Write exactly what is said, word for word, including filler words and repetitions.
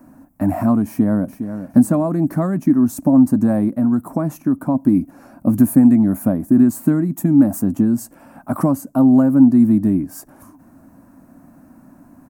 and how to share it. share it. And so I would encourage you to respond today and request your copy of Defending Your Faith. It is thirty-two messages across eleven D V Ds.